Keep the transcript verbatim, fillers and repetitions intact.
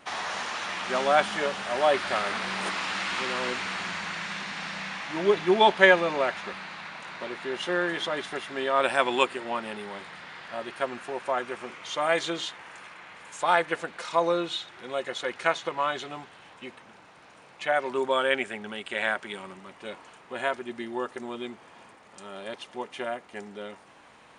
They'll last you a lifetime. You know, you will, you will pay a little extra. But if you're a serious ice fisherman, you ought to have a look at one anyway. Uh, they come in four or five different sizes, five different colors, and like I say, customizing them. You, Chad will do about anything to make you happy on them. But uh, we're happy to be working with him uh, at Sport Chek, and uh,